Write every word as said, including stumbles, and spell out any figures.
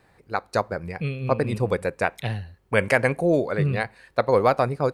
รับจ็อบแบบเนี้ยเพราะเป็น introvert จัดๆเหมือนกันทั้งคู่อะไรอย่างเงี้ยแต่ปรากฏว่าตอนที่เขา